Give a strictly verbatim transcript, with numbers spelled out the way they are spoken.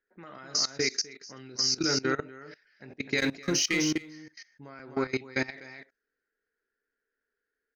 my eyes fixed on the cylinder and began pushing my way back